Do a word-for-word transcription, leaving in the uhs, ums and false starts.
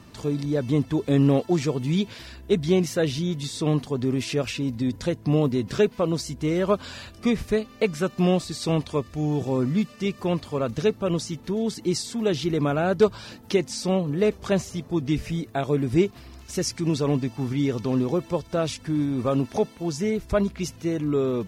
Il y a bientôt un an aujourd'hui. Eh bien, il s'agit du Centre de recherche et de traitement des drépanocytaires. Que fait exactement ce centre pour lutter contre la drépanocytose et soulager les malades? Quels sont les principaux défis à relever? C'est ce que nous allons découvrir dans le reportage que va nous proposer Fanny Christelle